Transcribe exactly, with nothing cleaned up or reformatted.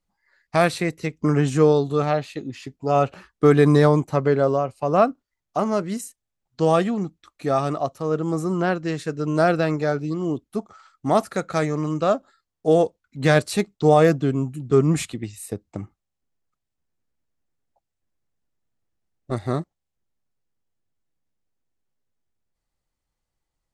Her şey teknoloji oldu, her şey ışıklar, böyle neon tabelalar falan. Ama biz doğayı unuttuk ya. Hani atalarımızın nerede yaşadığını, nereden geldiğini unuttuk. Matka Kanyonu'nda o gerçek doğaya dön dönmüş gibi hissettim. Hı hı.